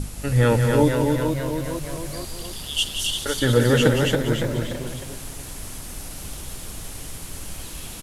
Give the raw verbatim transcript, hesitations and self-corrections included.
هي المفروض يبقى